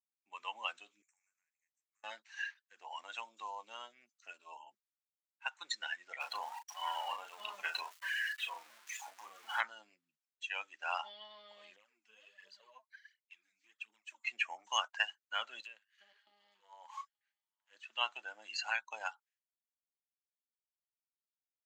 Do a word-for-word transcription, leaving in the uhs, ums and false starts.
뭐 너무 안 좋은 동네는 그래도 어느 정도는 그래도 학군지는 아니더라도 어 어느 정도 그래도 좀 공부는 하는 지역이다. 뭐 음. 이런 데에서 있는 게 조금 좋긴 좋은 것 같아. 나도 이제 뭐 초등학교 되면 이사할 거야.